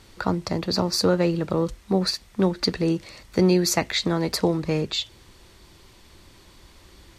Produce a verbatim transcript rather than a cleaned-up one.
Content was also available, most notably the news section on its homepage.